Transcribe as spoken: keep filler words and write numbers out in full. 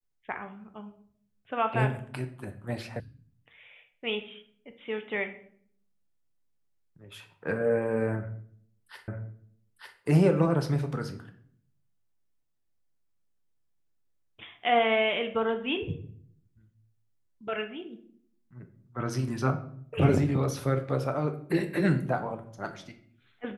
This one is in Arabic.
سبعة اه سبعة فعلا. جامد جدا، ماشي حلو. ماشي it's your turn. ماشي آه... ايه هي اللغة الرسمية في البرازيل؟ آه البرازيل. برازيلي. برازيلي صح؟ برازيلي واصفر بس أو... لا غلط، لا مش دي.